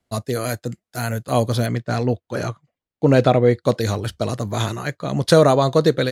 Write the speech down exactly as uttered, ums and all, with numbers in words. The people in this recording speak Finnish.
että tämä nyt aukaisee mitään lukkoja, kun ei tarvitse kotihallissa pelata vähän aikaa. Mutta seuraavaan kotipeli